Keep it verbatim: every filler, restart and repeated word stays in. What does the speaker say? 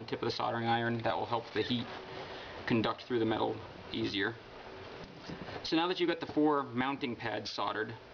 the tip of the soldering iron. That will help the heat conduct through the metal easier. So now that you've got the four mounting pads soldered,